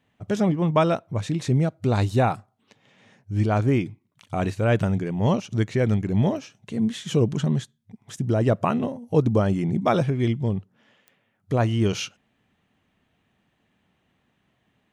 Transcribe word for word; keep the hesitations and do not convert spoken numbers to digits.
Παίζαμε λοιπόν μπάλα, Βασίλη, σε μια πλαγιά. Δηλαδή, αριστερά ήταν γκρεμός, δεξιά ήταν γκρεμός και εμείς ισορροπούσαμε στην πλαγιά πάνω, ό,τι μπορεί να γίνει. Η μπάλα φεύγει λοιπόν πλαγίως